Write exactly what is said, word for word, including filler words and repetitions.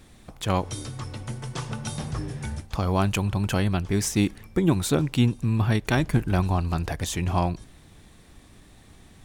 合作。台灣總統蔡英文表示，兵戎相見唔係解決兩岸問題嘅選項。